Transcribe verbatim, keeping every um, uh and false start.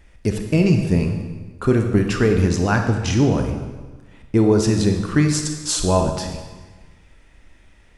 If anything could have betrayed his lack of joy, it was his increased suavity.